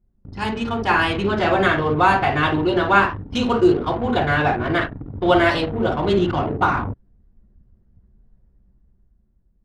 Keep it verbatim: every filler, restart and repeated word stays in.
ใช่พี่เข้าใจพี่เข้าใจว่านาโดนว่าแต่นาดูด้วยนะว่าที่คนอื่นเขาพูดกับนาแบบนั้นน่ะตัวนาเองพูดกับเขาไม่ดีก่อนหรือเปล่า